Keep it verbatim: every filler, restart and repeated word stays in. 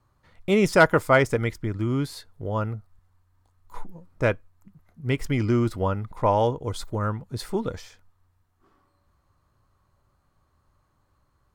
Any sacrifice that makes me lose one, that makes me lose one, crawl or squirm is foolish.